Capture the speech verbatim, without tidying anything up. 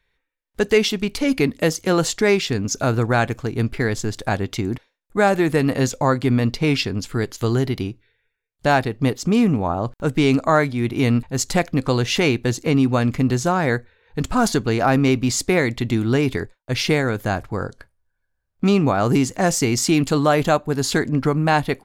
But they should be taken as illustrations of the radically empiricist attitude, rather than as argumentations for its validity. That admits, meanwhile, of being argued in as technical a shape as any one can desire, and possibly I may be spared to do later a share of that work. Meanwhile, these essays seem to light up with a certain dramatic